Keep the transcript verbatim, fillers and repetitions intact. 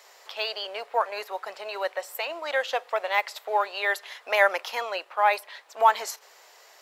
Katie, Newport News will continue with the same leadership for the next four years. Mayor McKinley Price won his